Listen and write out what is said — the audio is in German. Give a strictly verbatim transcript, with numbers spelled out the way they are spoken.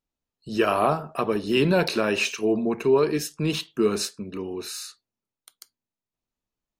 Ja, aber jener Gleichstrommotor ist nicht bürstenlos.